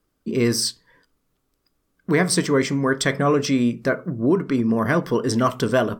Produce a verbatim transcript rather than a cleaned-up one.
is we have a situation where technology that would be more helpful is not developed